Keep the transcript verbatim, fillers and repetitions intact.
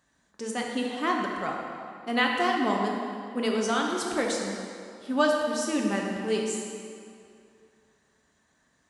is that he had the pearl, and at that moment, when it was on his person, he was pursued by the police.